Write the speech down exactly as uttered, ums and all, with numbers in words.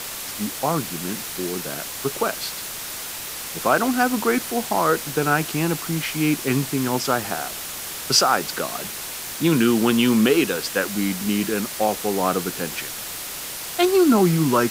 the argument for that request. If I don't have a grateful heart, then I can't appreciate anything else I have. Besides, God, you knew when you made us that we'd need an awful lot of attention. And you know you like